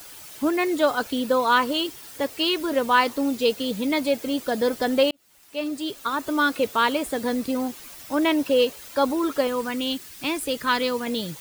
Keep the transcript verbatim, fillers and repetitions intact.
हुननि जो अक़ीदो आहे त के बि रिवायतूं जेकी हिन जेतिरी क़दुरु कंदे कंहिं जी आत्मा खे पाले सघनि थियूं, उन्हनि खे क़बूल कयो वञे ऐं सेखारियो वञे।